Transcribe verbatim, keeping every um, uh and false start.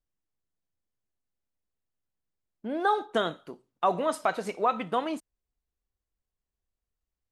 Não tanto. Algumas partes, assim, o abdômen